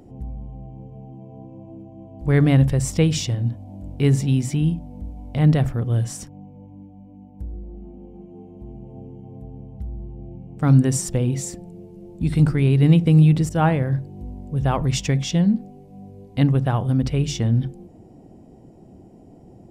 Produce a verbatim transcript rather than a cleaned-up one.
where manifestation is easy and effortless. From this space, you can create anything you desire without restriction and without limitation.